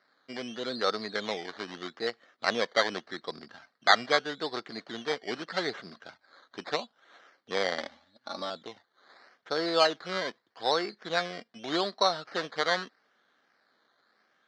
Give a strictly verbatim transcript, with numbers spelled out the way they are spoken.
분들은 여름이 되면 옷을 입을 게 많이 없다고 느낄 겁니다. 남자들도 그렇게 느끼는데 오죽하겠습니까? 그쵸? 예, 아마도 저희 와이프는 거의 그냥 무용과 학생처럼